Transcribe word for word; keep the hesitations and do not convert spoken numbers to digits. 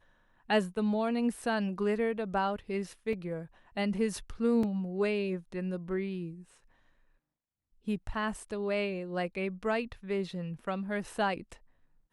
As the morning sun glittered about his figure and his plume waved in the breeze, he passed away like a bright vision from her sight.